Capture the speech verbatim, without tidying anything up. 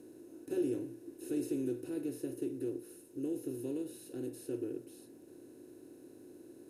Pelion, facing the Pagasetic Gulf, north of Volos and its suburbs.